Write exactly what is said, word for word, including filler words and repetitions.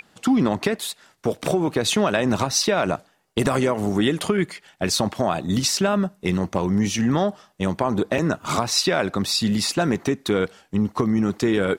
Tout une enquête pour provocation à la haine raciale. Et d'ailleurs, vous voyez le truc, elle s'en prend à l'islam et non pas aux musulmans, et on parle de haine raciale, comme si l'islam était euh, une communauté euh,